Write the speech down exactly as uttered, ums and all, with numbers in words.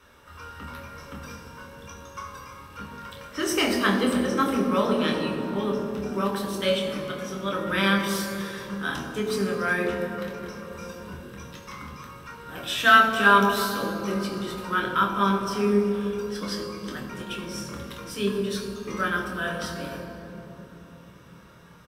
So this game's kind of different. There's nothing rolling at you. All the rocks are stationary, but there's a lot of ramps, uh, dips in the road, like sharp jumps or things you can just run up onto. There's also like ditches, so you can just run up to over speed.